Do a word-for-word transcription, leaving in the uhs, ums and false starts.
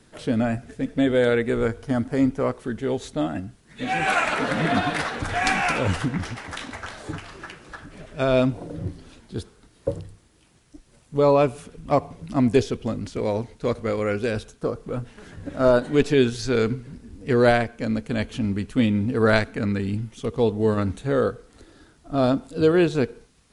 I think maybe I ought to give a campaign talk for Jill Stein. um, just well, I've I'll, I'm disciplined, so I'll talk about what I was asked to talk about, uh, which is uh, Iraq and the connection between Iraq and the so-called war on terror. Uh, there is a